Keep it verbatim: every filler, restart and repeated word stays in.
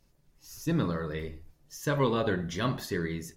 Similarly, several other Jump series